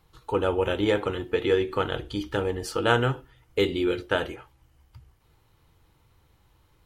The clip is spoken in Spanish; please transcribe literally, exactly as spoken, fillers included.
Colaboraría con el periódico anarquista venezolano "El Libertario".